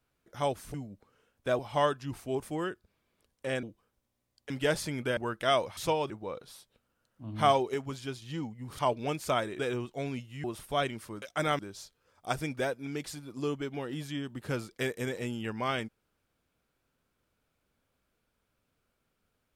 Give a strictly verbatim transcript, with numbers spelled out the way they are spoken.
how few that hard you fought for it, and I'm guessing that workout, how solid it was. Mm-hmm. How it was just you, you how one-sided, that it was only you was fighting for it. And I'm this. I think that makes it a little bit more easier because in, in, in your mind,